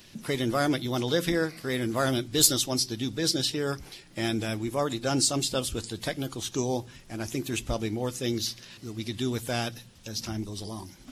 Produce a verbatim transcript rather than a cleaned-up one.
Create an environment you want to live here, create an environment business wants to do business here, and uh, we've already done some steps with the technical school, and I think there's probably more things that we could do with that as time goes along.